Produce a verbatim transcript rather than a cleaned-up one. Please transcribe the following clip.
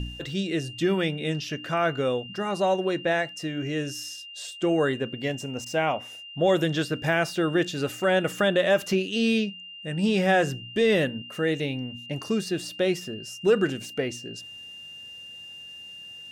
what he is doing in Chicago draws all the way back to his story that begins in the South. More than just a pastor, Rich is a friend, a friend of F T E, and he has been creating inclusive spaces, liberative spaces.